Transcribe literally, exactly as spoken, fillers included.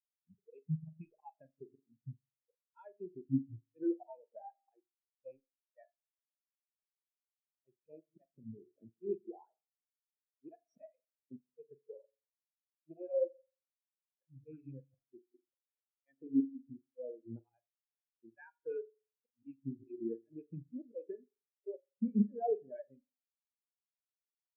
They can have authenticity. I think if you consider all of that, I can't get I can't get the move. And here's why. Let's say, in perfect world, you had a version of toxicity. Anthony was not a disaster, leaking behavior, and the consumer open. So here's another thing I think